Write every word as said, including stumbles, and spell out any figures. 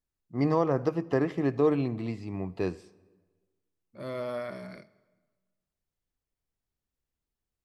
مين هو الهداف التاريخي للدوري الانجليزي ممتاز؟ آه